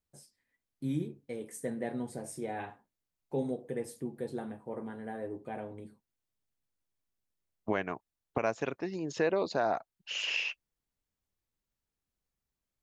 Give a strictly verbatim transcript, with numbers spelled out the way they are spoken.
y eh, extendernos hacia cómo crees tú que es la mejor manera de educar a un hijo. Bueno, para serte sincero, o sea,